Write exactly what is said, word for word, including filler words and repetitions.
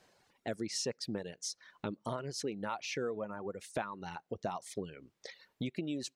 every six minutes. I'm honestly not sure when I would have found that without Flume. You can use